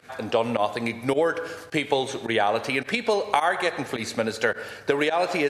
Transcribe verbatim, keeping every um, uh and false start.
and done nothing, ignored people's reality. And people are getting fleeced, Minister. The reality is